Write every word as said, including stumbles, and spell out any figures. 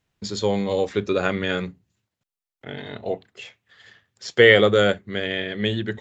säsong och flyttade hem igen. Och spelade med, med I B